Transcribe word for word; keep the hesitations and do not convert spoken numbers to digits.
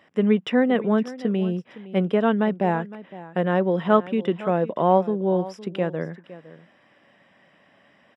Then return at once to me, and get on my back, and I will help you to drive all the wolves together.